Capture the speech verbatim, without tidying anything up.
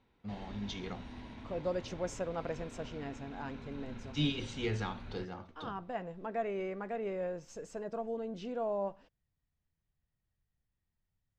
no, in giro. Co- Dove ci può essere una presenza cinese anche in mezzo. Sì, sì, esatto, Ah, esatto. bene, magari, magari eh, se se ne trovo uno in giro